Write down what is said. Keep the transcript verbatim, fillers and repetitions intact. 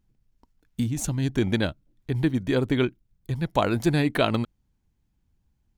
ഈ സമയത്ത് എന്തിനാ എന്റെ വിദ്യാർത്ഥികൾ എന്നെ പഴഞ്ചനായി കാണുന്നെ?